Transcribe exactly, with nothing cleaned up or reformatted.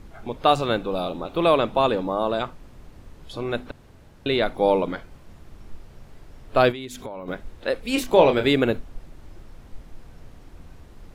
Mutta tasainen tulee olemaan. Tulee olemaan paljon maaleja. Sanon, että neljä kolme. Tai viisi kolme. viisi kolme viimeinen